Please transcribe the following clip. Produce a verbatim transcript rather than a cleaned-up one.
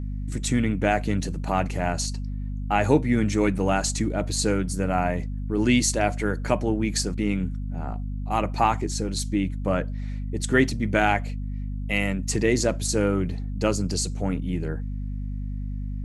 for tuning back into the podcast. I hope you enjoyed the last two episodes that I released after a couple of weeks of being uh, out of pocket, so to speak, but it's great to be back, and today's episode doesn't disappoint either.